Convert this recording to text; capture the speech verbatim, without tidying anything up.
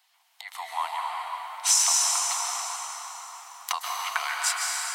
i wołaniu samolotu. Tadeusz Gajc.